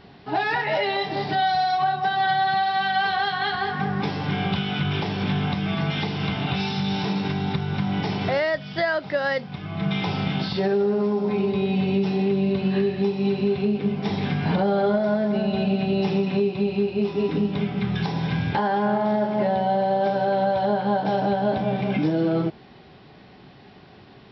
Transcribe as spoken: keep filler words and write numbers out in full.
It's so good. Joey, honey, I got